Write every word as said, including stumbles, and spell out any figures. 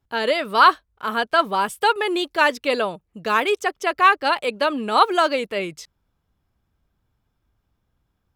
अरे वाह, अहाँ तँ वास्तवमे नीक काज कयलहुँ। गाड़ी चकचका कऽ एकदम नव लगैत अछि!